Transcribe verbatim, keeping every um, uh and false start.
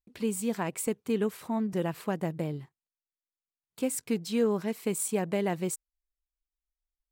plaisir à accepter l'offrande de la foi d'Abel. Qu'est-ce que Dieu aurait fait si Abel avait